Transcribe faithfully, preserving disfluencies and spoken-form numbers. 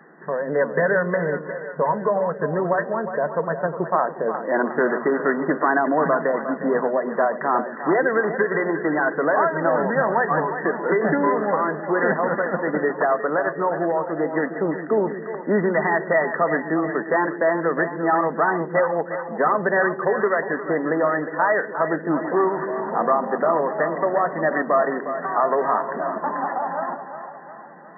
Or, and they're better made. So I'm going with the new white ones. That's what my son Kupad says. And I'm sure the safer, you can find out more about that at G T A Hawaii dot com. We haven't really figured anything out, so let us know. We are white ones. Stay tuned on Twitter. Help us figure this out. But let us know who also gets your two scoops using the hashtag cover two for Shanna Spangler, Rich Miano, Brian Carroll, John Benary, co-director Tim Lee, our entire Cover two crew. I'm Rob DeBello. Thanks for watching, everybody. Aloha.